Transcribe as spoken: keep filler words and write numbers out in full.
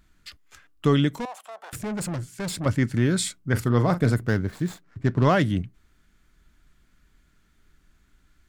Το υλικό αυτό απευθύνεται σε μαθητές και μαθήτριες δευτεροβάθμιας εκπαίδευσης και προάγει